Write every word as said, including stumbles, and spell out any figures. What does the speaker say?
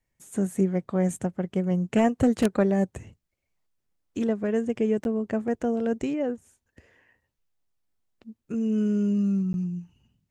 Eso sí me cuesta porque me encanta el chocolate. Y lo peor es de que yo tomo café todos los días. Mm,